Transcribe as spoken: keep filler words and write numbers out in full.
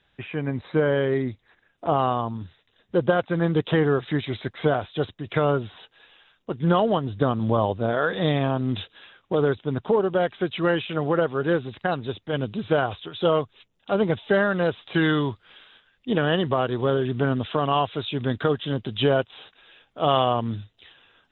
and say um, that that's an indicator of future success, just because look, no one's done well there. And whether it's been the quarterback situation or whatever it is, it's kind of just been a disaster. So I think in fairness to, you know, anybody, whether you've been in the front office, you've been coaching at the Jets, um,